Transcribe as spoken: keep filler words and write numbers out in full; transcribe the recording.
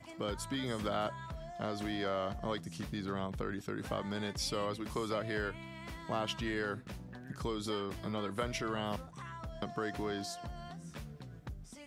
But speaking of that, as we, uh, I like to keep these around thirty, thirty-five minutes. So as we close out here, last year, we closed a, another venture round at Breakaways.